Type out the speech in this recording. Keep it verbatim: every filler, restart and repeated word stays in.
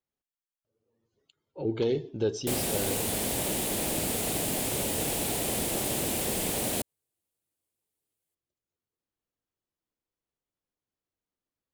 Okay, that seems fair.